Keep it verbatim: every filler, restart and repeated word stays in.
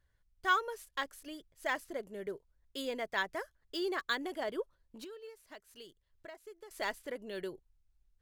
Thomas Huxley శాస్త్రజ్ఞుడు. ఈయన తాత ఈయన అన్నగారు జూలియస్ హక్స్లీ ప్రసిద్ధ శాస్త్రజ్ఞుడు.